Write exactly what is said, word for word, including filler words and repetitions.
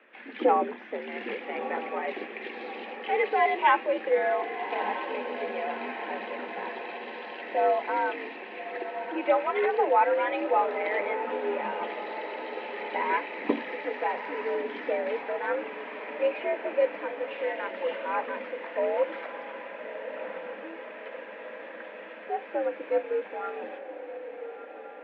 jumps and everything. That's why I decided halfway through to actually make a video of that. So, um, you don't want to have the water running while they're in the um, bath, because that's really scary for them. Make sure it's a good temperature, not too hot, not too cold. Yep, so like a good lukewarm